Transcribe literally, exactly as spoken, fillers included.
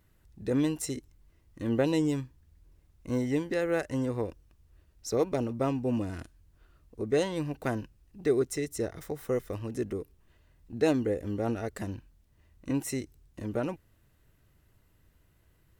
Dɛm nti, mbra n'enyim, nyenyem biara nyi hɔ. Sɛ ɔba no bambɔ mu a, obiara nyi ho kwan dɛ otiatia afofor fahodzi do dɛ mbrɛ mbra no aka no. Ntsi mbra no